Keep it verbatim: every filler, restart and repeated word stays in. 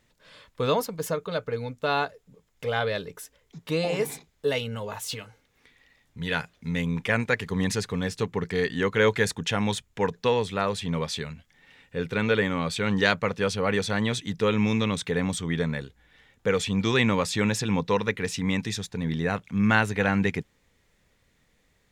Pues vamos a empezar con la pregunta clave, Alex. ¿Qué es la innovación? Mira, me encanta que comiences con esto porque yo creo que escuchamos por todos lados innovación. El tren de la innovación ya partió hace varios años y todo el mundo nos queremos subir en él. Pero sin duda innovación es el motor de crecimiento y sostenibilidad más grande que